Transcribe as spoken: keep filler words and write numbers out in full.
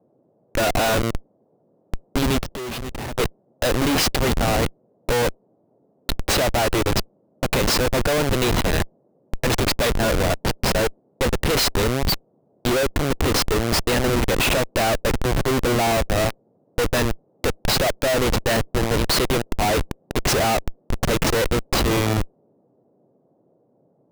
but um, you need to do is you need to have it at least three high, or see how bad I do this. Okay, so if I go underneath here, I'll just explain how it works. So you have the pistons, you open the pistons, the enemy gets shoved out, they fall through the lava, they then start burning to death, and the obsidian pipe picks it up, takes it into